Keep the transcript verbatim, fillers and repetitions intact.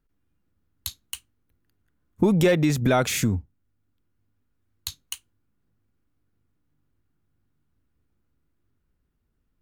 Who get dis black shoe?